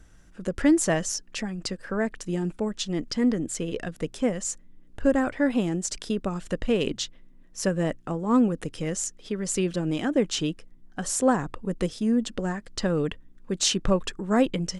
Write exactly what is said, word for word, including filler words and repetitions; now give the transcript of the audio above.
The princess, trying to correct the unfortunate tendency of the kiss, put out her hands to keep off the page, so that, along with the kiss, he received on the other cheek a slap with the huge black toad, which she poked right into